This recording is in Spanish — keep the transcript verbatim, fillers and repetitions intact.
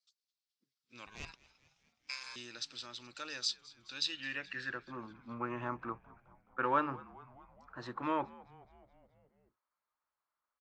normal. Y las personas son muy cálidas. Entonces sí, yo diría que ese era como un buen ejemplo. Pero bueno, así como